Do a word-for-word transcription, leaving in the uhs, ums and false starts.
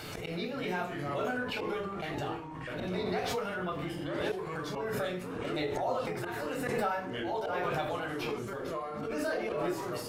It immediately have one hundred children and die. And then the next one hundred monkeys live for two hundred frames, and they all look exactly the same time, all die but have one hundred children. So this idea of history